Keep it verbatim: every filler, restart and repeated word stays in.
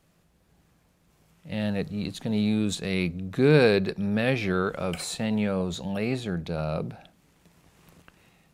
And it, it's going to use a good measure of Sanyo's laser dub